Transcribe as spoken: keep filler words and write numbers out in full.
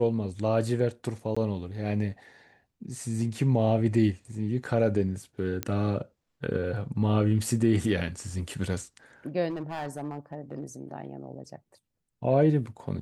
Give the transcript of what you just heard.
olmaz. Lacivert tur falan olur. Yani sizinki mavi değil. Sizinki Karadeniz, böyle daha e, mavimsi değil yani sizinki biraz. Gönlüm her zaman Karadenizimden yana olacaktır. Ayrı bir konu